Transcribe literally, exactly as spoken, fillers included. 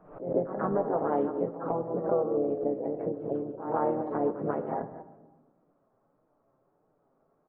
This amadoi is cosmicolated and contains biotite matter.